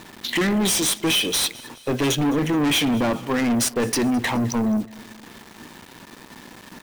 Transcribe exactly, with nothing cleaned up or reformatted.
Extremely suspicious that there's no information about brains that didn't come from